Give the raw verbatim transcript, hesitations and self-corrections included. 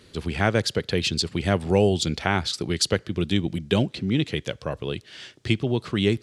If we have expectations, if we have roles and tasks that we expect people to do, but we don't communicate that properly, people will create